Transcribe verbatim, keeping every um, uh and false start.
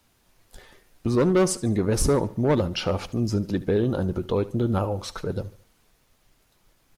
Besonders in Gewässer- und Moorlandschaften sind Libellen eine bedeutende Nahrungsquelle.